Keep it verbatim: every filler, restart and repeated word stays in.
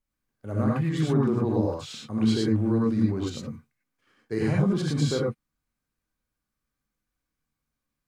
and I'm not going to use the word liberal loss, I'm going to say worldly wisdom. They have this concept